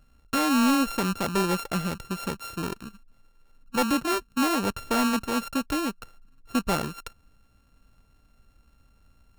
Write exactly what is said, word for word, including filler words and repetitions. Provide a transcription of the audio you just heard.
"I knew some trouble was ahead," he said slowly, "but did not know what form it was to take." He paused.